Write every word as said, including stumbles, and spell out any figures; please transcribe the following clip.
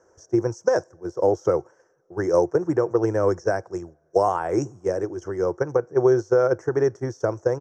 Stephen Smith was also reopened. We don't really know exactly why yet it was reopened, but it was uh, attributed to something